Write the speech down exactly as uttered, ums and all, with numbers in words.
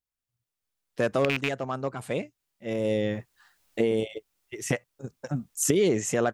Esté todo el día tomando café. Eh, eh, si- sí, si a la